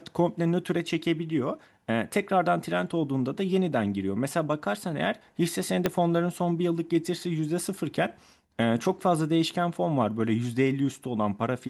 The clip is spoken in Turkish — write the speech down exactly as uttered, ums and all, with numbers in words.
komple nötre çekebiliyor. Ee, tekrardan trend olduğunda da yeniden giriyor. Mesela bakarsan eğer hisse senedi fonların son bir yıllık getirisi yüzde sıfır iken e, çok fazla değişken fon var. Böyle yüzde elli üstü olan para